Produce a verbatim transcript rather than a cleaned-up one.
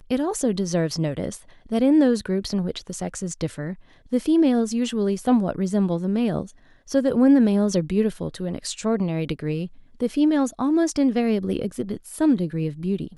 It also deserves notice that in those groups in which the sexes differ, the females usually somewhat resemble the males, so that when the males are beautiful to an extraordinary degree, the females almost invariably exhibit some degree of beauty.